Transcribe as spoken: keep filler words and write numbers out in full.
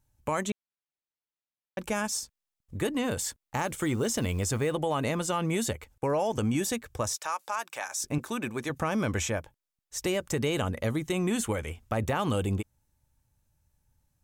Barging podcasts? Good news. Ad-free listening is available on Amazon Music for all the music plus top podcasts included with your Prime membership. Stay up to date on everything newsworthy by downloading the